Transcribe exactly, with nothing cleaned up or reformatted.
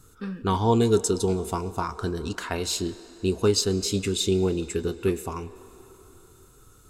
嗯，然后那个折中的方法可能一开始你会生气，就是因为你觉得对方